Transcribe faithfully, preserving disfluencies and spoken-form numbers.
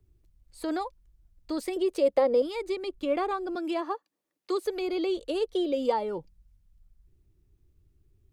सुनो, तुसें गी चेता नेईं ऐ जे में केह्ड़ा रंग मंगेआ हा? तुस मेरे लेई एह् की लेई आए ओ?